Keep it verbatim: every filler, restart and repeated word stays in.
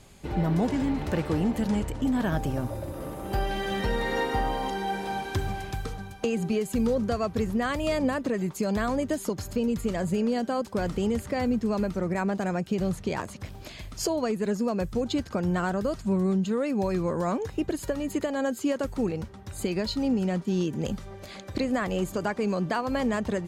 Na mobilin, preko internet i na radio. Ес Би Ес им оддава признание на традиционалните собственици на земјата од која денеска емитуваме програмата на македонски јазик. Со ова изразуваме почит кон народот Вурунџури Војворонг и представниците на нацијата Кулин, сегашни, минати и идни. Признание исто така им оддаваме на традиционалните